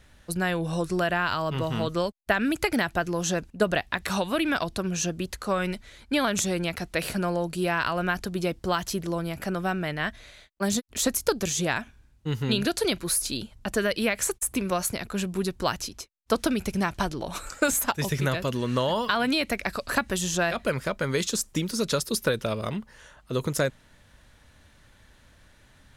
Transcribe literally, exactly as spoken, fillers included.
Poznajú hodlera alebo mm-hmm. hodl. Tam mi tak napadlo, že dobre, ak hovoríme o tom, že Bitcoin nielen, že je nejaká technológia, ale má to byť aj platidlo, nejaká nová mena, lenže všetci to držia, mm-hmm. nikto to nepustí. A teda, jak sa s tým vlastne akože bude platiť? Toto mi tak napadlo. sa to tak napadlo, no. Ale nie je tak, ako, chápeš, že... Chápem, chápem, vieš čo, s týmto sa často stretávam a dokonca aj